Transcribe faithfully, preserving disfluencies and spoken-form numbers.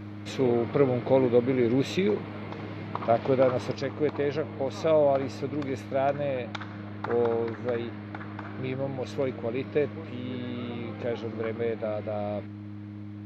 Su u prvom kolu dobili Rusiju, tako da nas očekuje težak posao, ali sa druge strane ovaj, mi imamo svoj kvalitet i kažem vreme je da, da